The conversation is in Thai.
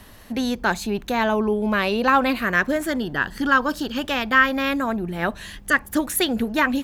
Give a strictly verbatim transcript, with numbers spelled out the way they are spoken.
ดีต่อชีวิตแกเรารู้ไหมเราในฐานะเพื่อนสนิทอะคือเราก็คิดให้แกได้แน่นอนอยู่แล้วจากทุกสิ่งทุกอย่างที่